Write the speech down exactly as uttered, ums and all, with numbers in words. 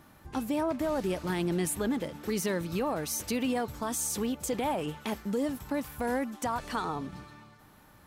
Availability at Langham is limited. Reserve your Studio Plus suite today at live preferred dot com.